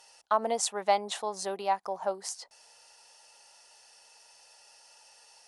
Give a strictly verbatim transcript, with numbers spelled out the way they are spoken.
Ominous, revengeful, zodiacal host.